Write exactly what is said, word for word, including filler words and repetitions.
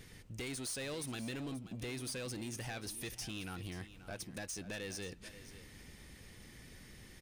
Days with sales, my minimum days with sales it needs to have is fifteen on here. That's that's it. That is it.